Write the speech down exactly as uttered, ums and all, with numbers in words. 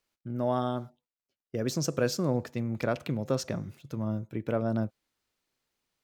No a ja by som sa presunul k tým krátkym otázkam, čo tu máme pripravené.